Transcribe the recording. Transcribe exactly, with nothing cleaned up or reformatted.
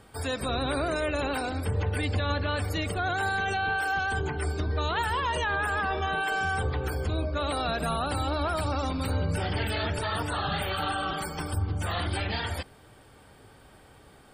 से बळा विचाराची काळा तुकाराम तुकाराम